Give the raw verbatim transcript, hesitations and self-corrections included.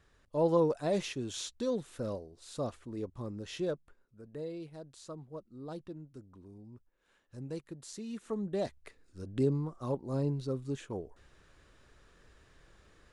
Although ashes still fell softly upon the ship, the day had somewhat lightened the gloom, and they could see from deck the dim outlines of the shore.